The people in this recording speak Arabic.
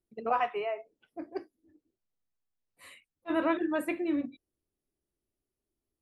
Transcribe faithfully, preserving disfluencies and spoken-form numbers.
لوحدي يعني. كان الراجل ماسكني من